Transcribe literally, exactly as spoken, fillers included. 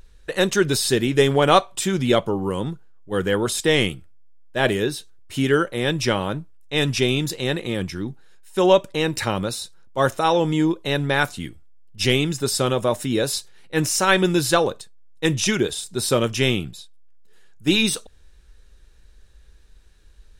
entered the city, they went up to the upper room where they were staying. That is, Peter and John, and James and Andrew, Philip and Thomas, Bartholomew and Matthew, James the son of Alphaeus, and Simon the Zealot, and Judas the son of James. These